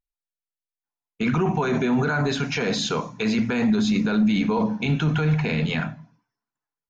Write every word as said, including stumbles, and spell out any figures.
Il gruppo ebbe un grande successo, esibendosi dal vivo in tutto il Kenya.